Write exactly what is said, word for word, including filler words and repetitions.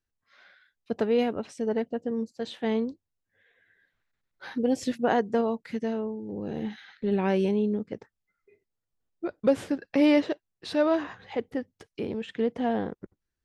فطبيعي هبقى في الصيدلية بتاعة المستشفى يعني. بنصرف بقى الدواء وكده وللعيانين وكده. ب- بس هي ش- شبه حتة، يعني مشكلتها